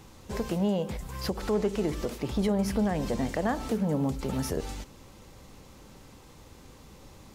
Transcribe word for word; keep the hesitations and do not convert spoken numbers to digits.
時に即答できる人って非常に少ないんじゃないかなっていうふうに思っています。